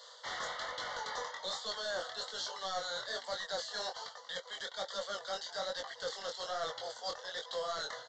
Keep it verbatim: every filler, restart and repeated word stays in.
Au sommaire de ce journal, invalidation de plus de quatre-vingts candidats à la députation nationale pour fraude électorale